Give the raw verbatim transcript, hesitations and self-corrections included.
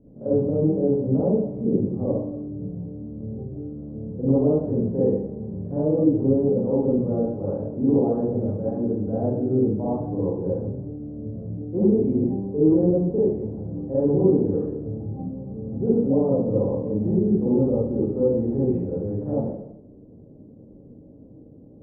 as many as nineteen pubs in the western states. Coyotes live in open grasslands, utilizing abandoned badger and fox squirrel dens. In the east, they live in thickets and wooded areas. This wild dog continues to live up to its reputation as a cunning,